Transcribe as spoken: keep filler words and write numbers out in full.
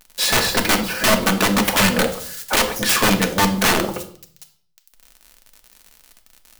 Assess against Finland in the final, outwitting Sweden one goal.